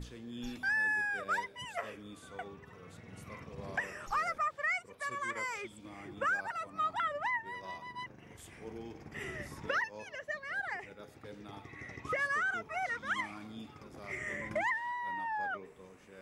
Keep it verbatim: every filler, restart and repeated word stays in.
Kde ústavní soud zkonstatoval, že procedura přijímání zákona byla v sporu s jeho požadavkem na čistotu přijímání zákonů. Napadl to, že